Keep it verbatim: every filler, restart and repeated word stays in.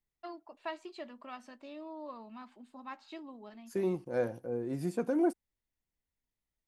O- faz sentido, o croissant tem o, uma- um formato de lua, né? Então, Sim, é, é, existe até uma